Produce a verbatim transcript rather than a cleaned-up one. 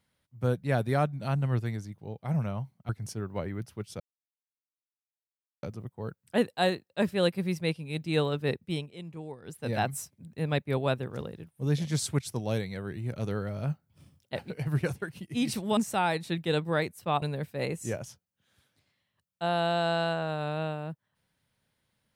But yeah, the odd odd number thing is equal. I don't know. I considered why you would switch sides of a court. I, I I feel like if he's making a deal of it being indoors, that yeah. that's it might be a weather related. Well, they should just switch the lighting every other uh, every, every other key. Each one side should get a bright spot in their face. Yes. Uh,